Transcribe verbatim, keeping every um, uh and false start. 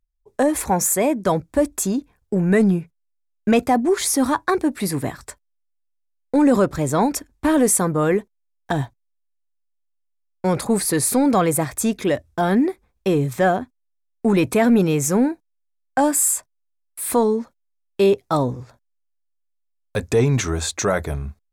E français dans petit ou menu, mais ta bouche sera un peu plus ouverte. On le représente par le symbole E. On trouve ce son dans les articles un et the, ou les terminaisons us, full et all. A dangerous dragon.